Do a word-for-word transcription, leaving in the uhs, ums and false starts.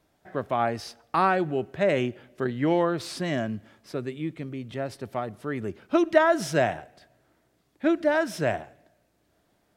sacrifice I will pay for your sin so that you can be justified freely. Who does that? Who does that?